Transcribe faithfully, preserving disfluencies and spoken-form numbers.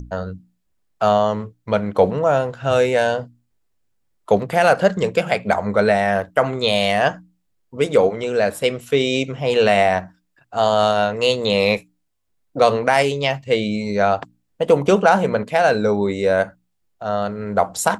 Ờ, ờ, mình cũng ờ, hơi ờ, cũng khá là thích những cái hoạt động gọi là trong nhà á. Ví dụ như là xem phim hay là ờ, nghe nhạc. Gần đây nha thì ờ, nói chung trước đó thì mình khá là lười ờ, ờ, đọc sách